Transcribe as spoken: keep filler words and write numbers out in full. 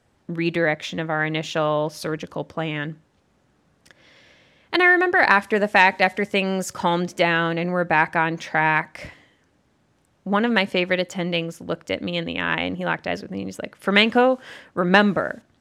redirection of our initial surgical plan. And I remember after the fact, after things calmed down and we're back on track, one of my favorite attendings looked at me in the eye and he locked eyes with me and he's like, Fomenko, remember,